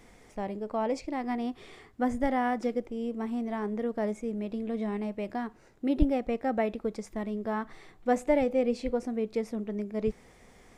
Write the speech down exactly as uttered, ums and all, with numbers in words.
Sorry ఇంకా కాలేజ్కి రాగానే వసుధర, జగతి, మహేంద్ర అందరూ కలిసి మీటింగ్లో జాయిన్ అయిపోయాక మీటింగ్ అయిపోయాక బయటికి వచ్చేస్తారు. ఇంకా వసుధర అయితే రిషి కోసం వెయిట్ చేస్తూ ఉంటుంది. ఇంకా